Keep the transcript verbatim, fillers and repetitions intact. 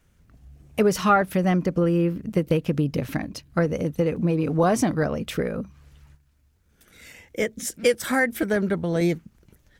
it was hard for them to believe that they could be different, or that, that it, maybe it wasn't really true. It's it's hard for them to believe